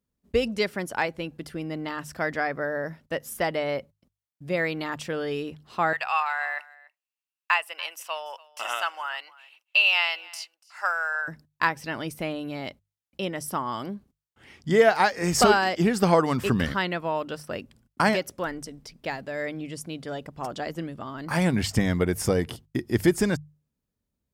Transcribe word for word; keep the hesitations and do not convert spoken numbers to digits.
big difference, I think, between the NASCAR driver that said it very naturally, hard R, as an insult to uh-huh. someone, and her accidentally saying it in a song. Yeah, I, so but here's the hard one for it me. It kind of all just like I, gets blended together, and you just need to like apologize and move on. I understand, but it's like if it's in a